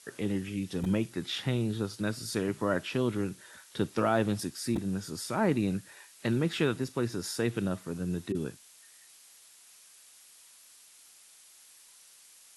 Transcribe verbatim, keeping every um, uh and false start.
energy to make the change that's necessary for our children to thrive and succeed in this society, and and make sure that this place is safe enough for them to do it.